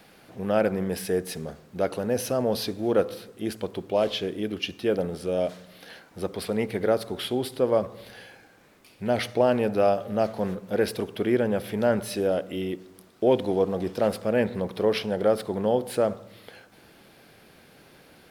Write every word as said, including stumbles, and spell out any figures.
u narednim mjesecima. Dakle, ne samo osigurati isplatu plaće idući tjedan za zaposlenike gradskog sustava. Naš plan je da nakon restrukturiranja financija i odgovornog i transparentnog trošenja gradskog novca